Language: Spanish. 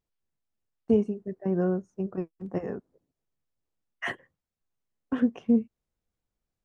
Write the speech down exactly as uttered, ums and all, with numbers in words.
Sí, cincuenta y dos cincuenta y dos. Ok.